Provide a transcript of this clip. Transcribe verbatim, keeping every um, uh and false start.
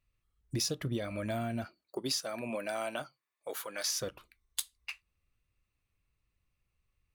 Bisatu bya munaana kubisaamu munaana ofuna ssatu.